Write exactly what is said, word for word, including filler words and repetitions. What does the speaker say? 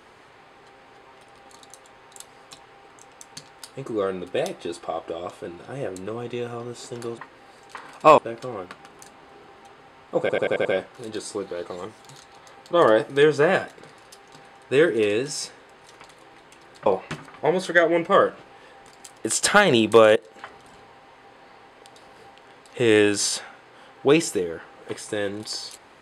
Ankle guard in the back just popped off, and I have no idea how this thing goes. Oh, back on. Okay, okay, okay, okay. It just slid back on. Alright, there's that. There is... Oh, almost forgot one part. It's tiny, but his waist there extends